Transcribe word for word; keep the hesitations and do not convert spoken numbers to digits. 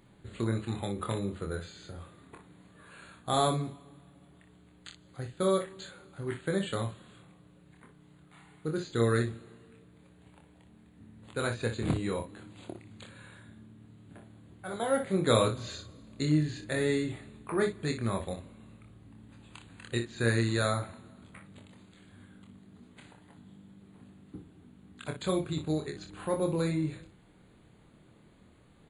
I flew in from Hong Kong for this. So. Um, I thought I would finish off with a story that I set in New York. An American Gods is a great big novel. It's a... Uh, I've told people it's probably